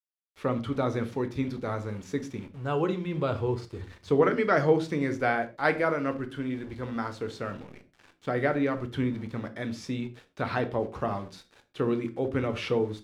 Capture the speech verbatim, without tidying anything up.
from two thousand fourteen, two thousand sixteen. Now, what do you mean by hosting? So what I mean by hosting is that I got an opportunity to become a master of ceremony. So I got the opportunity to become an M C, to hype out crowds, to really open up shows,